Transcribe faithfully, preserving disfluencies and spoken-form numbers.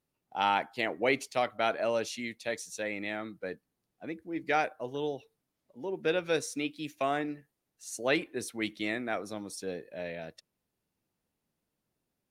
Uh, can't wait to talk about L S U, Texas A and M, but I think we've got a little, a little bit of a sneaky fun slate this weekend. That was almost a, a, a